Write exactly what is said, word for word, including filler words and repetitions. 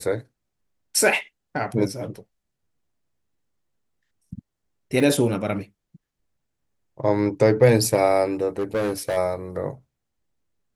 ¿Sabes? Sí. Ah, pues exacto. Tienes una para mí. Um, estoy pensando, estoy pensando.